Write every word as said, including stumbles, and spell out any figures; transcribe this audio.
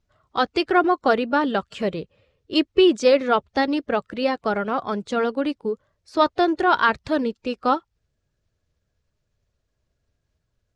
ଅତିକ୍ରମ କରିବା ଲକ୍ଷ୍ୟରେ ଇପିଜେଡ୍ ରପ୍ତାନି ପ୍ରକ୍ରିୟାକରଣ ଅଞ୍ଚଳଗୁଡ଼ିକୁ ସ୍ୱତନ୍ତ୍ର ଆର୍ଥନୀତିକ